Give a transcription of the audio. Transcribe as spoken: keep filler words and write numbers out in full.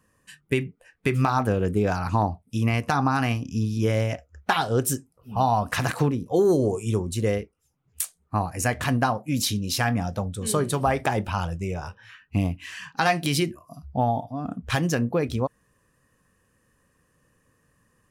被被妈的了对啊吼，伊呢大妈呢伊的大儿子哦卡塔库里哦，伊有这个哦会使看到预期你下一秒的动作，嗯、所以就歹害怕了对啊，嘿，啊咱其实哦盘整过去。